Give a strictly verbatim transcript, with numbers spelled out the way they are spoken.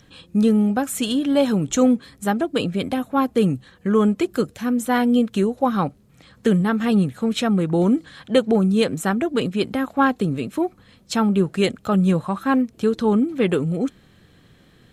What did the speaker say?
Nhưng bác sĩ Lê Hồng Trung, Giám đốc Bệnh viện Đa khoa tỉnh, luôn tích cực tham gia nghiên cứu khoa học. Từ năm hai nghìn không trăm mười bốn, được bổ nhiệm Giám đốc Bệnh viện Đa khoa tỉnh Vĩnh Phúc trong điều kiện còn nhiều khó khăn, thiếu thốn về đội ngũ.